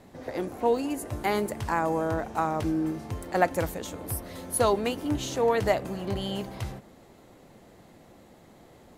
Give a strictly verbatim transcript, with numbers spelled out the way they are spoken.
Employees and our um, elected officials. So making sure that we lead